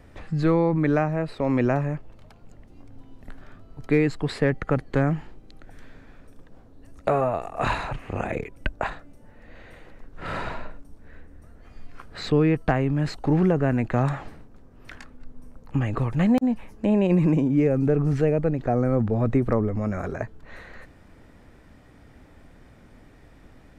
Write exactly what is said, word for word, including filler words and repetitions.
जो मिला है सो मिला है। ओके, इसको सेट करते हैं। राइट, सो ये टाइम है स्क्रू लगाने का। माय गॉड, नहीं नहीं नहीं नहीं नहीं नहीं ये अंदर घुसेगा तो निकालने में बहुत ही प्रॉब्लम होने वाला है।